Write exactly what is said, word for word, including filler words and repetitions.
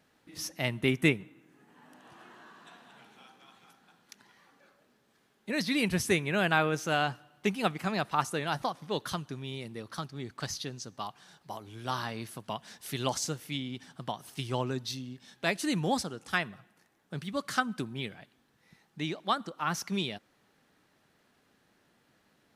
and dating. You know, it's really interesting, you know, and I was uh, thinking of becoming a pastor, you know, I thought people would come to me and they would come to me with questions about, about life, about philosophy, about theology. But actually, most of the time, uh, when people come to me, right, they want to ask me, uh,